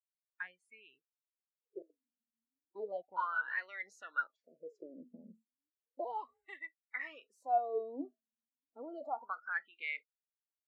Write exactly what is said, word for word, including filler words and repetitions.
I see. Yeah. I like it. Um, I learned so much from history and things. Oh. Alright, so I want to talk about Kakigate.